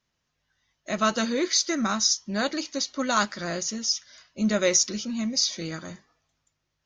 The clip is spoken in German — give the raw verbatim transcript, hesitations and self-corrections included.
Er war der höchste Mast nördlich des Polarkreises in der westlichen Hemisphäre.